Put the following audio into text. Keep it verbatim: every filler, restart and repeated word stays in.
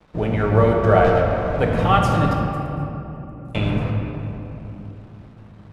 when you're road driving. The constant